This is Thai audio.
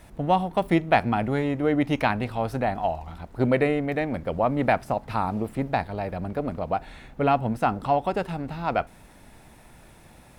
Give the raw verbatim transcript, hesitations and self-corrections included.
ผมว่าเขาก็ฟีดแบ็กมาด้วยด้วยวิธีการที่เขาแสดงออกครับคือไม่ได้ไม่ได้เหมือนกับว่ามีแบบสอบถามหรือฟีดแบ็กอะไรแต่มันก็เหมือนกับว่าเวลาผมสั่งเขาก็จะทำท่าแบบ